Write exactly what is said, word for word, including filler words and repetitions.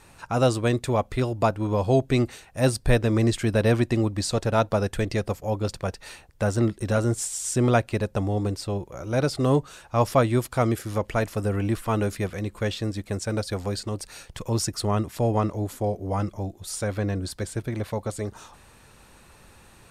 Others went to appeal, but we were hoping, as per the ministry, that everything would be sorted out by the twentieth of August, but doesn't it doesn't seem like it at the moment. So uh, let us know how far you've come, if you've applied for the relief fund, or if you have any questions, you can send us your voice notes to zero six one, four one zero four, one zero seven, and we're specifically focusing